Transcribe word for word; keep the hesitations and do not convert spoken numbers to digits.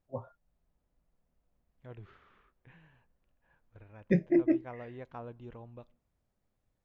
Wah, Aduh, berat itu tapi kalau iya kalau dirombak